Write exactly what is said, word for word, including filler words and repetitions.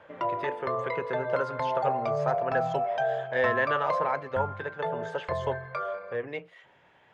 كتير في فكرة إن أنت لازم تشتغل من الساعة تمانية الصبح، آآ لإن أنا أصلًا عندي دوام كده، كده في المستشفى الصبح، فاهمني؟